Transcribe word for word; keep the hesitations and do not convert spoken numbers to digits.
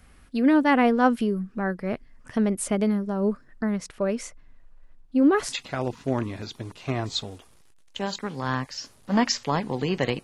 "You know that I love you, Margaret," Clement said in a low, earnest voice. "You must—" "California has been canceled." "Just relax. The next flight will leave at eight